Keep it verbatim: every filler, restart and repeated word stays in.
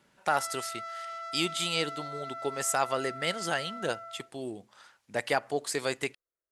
catástrofe e o dinheiro do mundo começar a valer menos ainda, tipo, daqui a pouco você vai ter